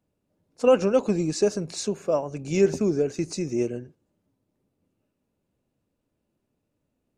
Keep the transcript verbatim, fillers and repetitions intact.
Ttrajun akk deg-s ad ten-tessufeɣ deg yir tudert i ttidiren.